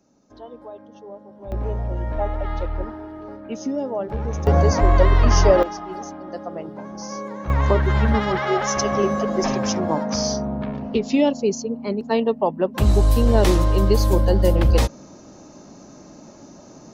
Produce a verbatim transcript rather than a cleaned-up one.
Are required to show us authority and credit card at check-in. If you have already visited this hotel, please share your experience in the comment box. For booking a hotel, check link in description box. If you are facing any kind of problem in booking a room in this hotel, then you can